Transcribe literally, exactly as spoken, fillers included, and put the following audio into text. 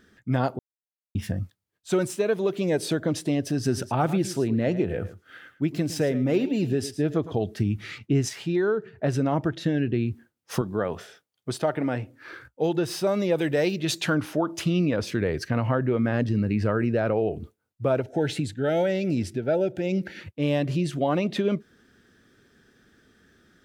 not anything. So instead of looking at circumstances as obviously negative, we can say maybe this difficulty is here as an opportunity for growth. I was talking to my oldest son the other day. He just turned fourteen yesterday. It's kind of hard to imagine that he's already that old. But of course, he's growing, he's developing, and he's wanting to improve.